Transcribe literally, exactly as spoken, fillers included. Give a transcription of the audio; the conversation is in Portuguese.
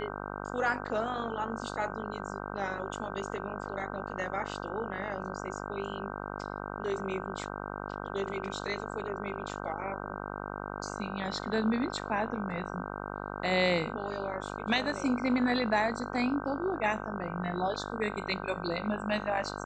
furacão lá nos Estados Unidos. Na última vez teve um furacão que devastou, né? Eu não sei se foi em dois mil e vinte, dois mil e vinte e três ou foi dois mil e vinte e quatro. Sim, acho que dois mil e vinte e quatro mesmo. É... Bom, eu acho que mas também. Assim, criminalidade tem em todo lugar também, né? Lógico que aqui tem problemas, mas eu acho que